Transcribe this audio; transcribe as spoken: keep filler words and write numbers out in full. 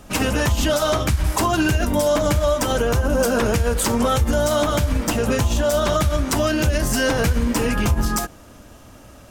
که بشم کل باورت اومدم که بشم کل زندگیت